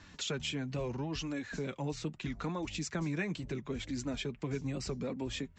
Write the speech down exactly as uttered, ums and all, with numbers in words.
trzeć do różnych osób kilkoma uściskami ręki, tylko jeśli zna się odpowiednie osoby albo się